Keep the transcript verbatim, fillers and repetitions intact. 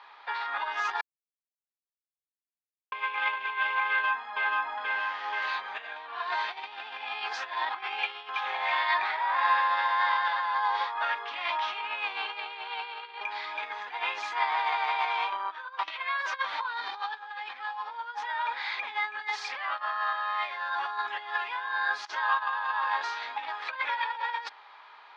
Stars, it flickers.